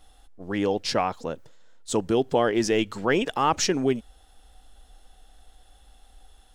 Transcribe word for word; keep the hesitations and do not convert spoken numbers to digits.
real chocolate. So Built Bar is a great option when